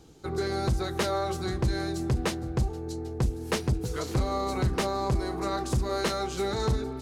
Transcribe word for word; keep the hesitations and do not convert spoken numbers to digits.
Каждый день, в которой главный враг своя жизнь.